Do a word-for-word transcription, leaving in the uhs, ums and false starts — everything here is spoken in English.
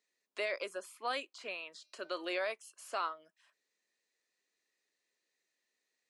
There is a slight change to the lyrics sung